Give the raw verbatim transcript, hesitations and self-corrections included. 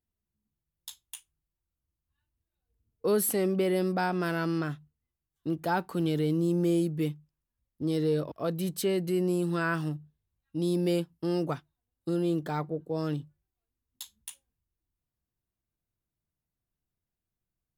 Ose mgbịrịgba mara mma nke a kụnyere n'ime ibe nyere ọdịiche dị n'ihu ahụ n'ime ngwa nri nke akwụkwọ nri.